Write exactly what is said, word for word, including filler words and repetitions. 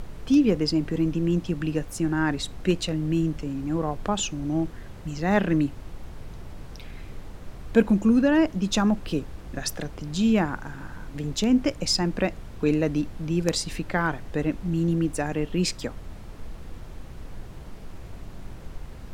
ad esempio rendimenti obbligazionari, specialmente in Europa, sono miserrimi. Per concludere, diciamo che la strategia vincente è sempre quella di diversificare per minimizzare il rischio.